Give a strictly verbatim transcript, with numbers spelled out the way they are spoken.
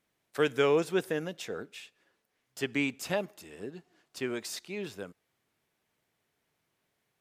for those within the church to be tempted to excuse them.